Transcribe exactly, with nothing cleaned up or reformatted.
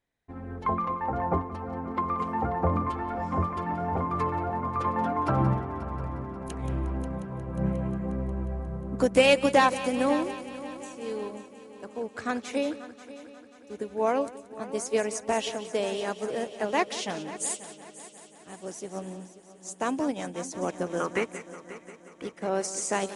Good day, good afternoon to the whole country, to the world on this very special day of elections. I was even stumbling on this word a little bit because I